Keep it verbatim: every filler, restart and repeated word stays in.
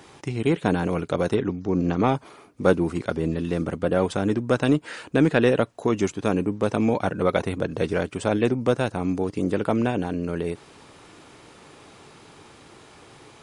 hiriir kanaan wal qabatee lubbuun namaa baduu fi qabeenyallee barbadaa'uu isaanii dubbatanii namni kalee rakkoo jirtu taane dubbatammoo ardha baqatee baddaa jiraachuu isaallee dubbata. Taambootiin jalqabnaa naannolee